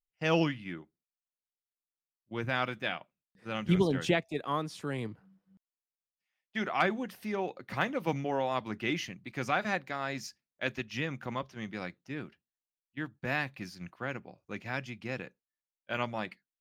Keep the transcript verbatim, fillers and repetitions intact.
tell you without a doubt that I'm doing He will inject it on stream. Dude, I would feel kind of a moral obligation because I've had guys at the gym come up to me and be like, dude, your back is incredible. Like, how'd you get it? And I'm like,